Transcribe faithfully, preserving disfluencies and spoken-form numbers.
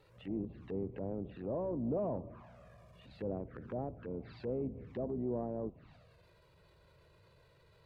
Jesus, Dave Diamond. She said, oh, no. She said, I forgot to say W I L